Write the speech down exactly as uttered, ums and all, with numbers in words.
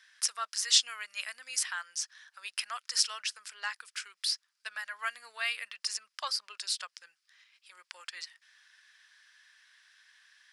of our position are in the enemy's hands, and we cannot dislodge them for lack of troops. The men are running away, and it is impossible to stop them," he reported.